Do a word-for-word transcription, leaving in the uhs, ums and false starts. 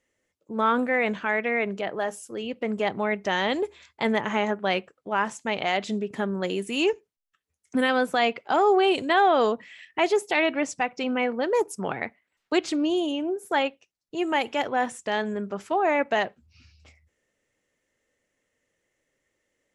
longer and harder and get less sleep and get more done, and that I had like lost my edge and become lazy. And I was like, oh, wait, no, I just started respecting my limits more, which means like you might get less done than before, but